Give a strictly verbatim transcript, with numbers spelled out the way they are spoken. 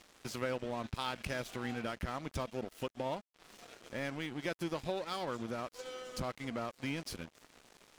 It's available on podcast arena dot com. We talked a little football, and we, we got through the whole hour without talking about the incident.